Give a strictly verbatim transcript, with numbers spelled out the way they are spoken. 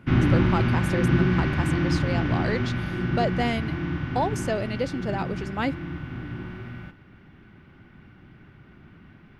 for podcasters and the podcast industry at large. But then also, in addition to that, which is my